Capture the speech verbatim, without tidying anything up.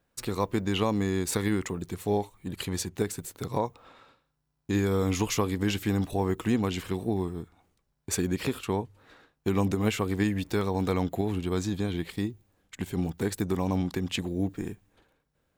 Parce qu'il rappait déjà, mais sérieux, tu vois, il était fort, il écrivait ses textes, et cetera. Et euh, un jour, je suis arrivé, j'ai fait une impro avec lui, il m'a dit frérot, euh, essaye d'écrire, tu vois. Et le lendemain, je suis arrivé huit heures avant d'aller en cours, je lui ai dit vas-y, viens, j'écris. Je lui ai fait mon texte, et de là, on a monté un petit groupe, et